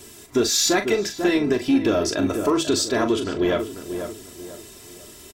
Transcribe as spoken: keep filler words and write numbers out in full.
The second thing that he does, and the first establishment we have